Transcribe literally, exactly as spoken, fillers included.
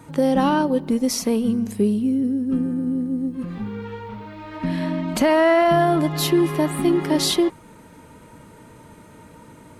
that I would do the same for you. Tell the truth, I think I should